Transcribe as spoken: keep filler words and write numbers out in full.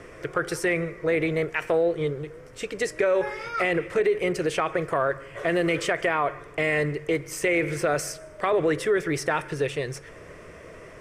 the purchasing lady named Ethel, you know, she could just go and put it into the shopping cart, and then they check out, and it saves us probably two or three staff positions.